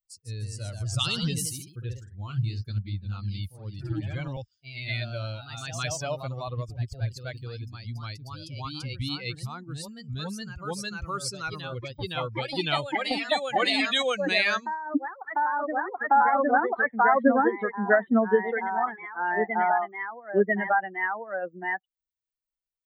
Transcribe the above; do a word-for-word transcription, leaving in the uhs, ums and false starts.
has uh, resigned his seat for District one. He is going to be the nominee for the Attorney General. And uh, myself and a lot of other people have speculated that you might want to be a congresswoman, woman, woman, person. I don't know what you prefer, but you know, what are you doing? What are you doing, ma'am? Uh, well, I filed a run for congressional district one within about an hour. Within about an hour of Matt's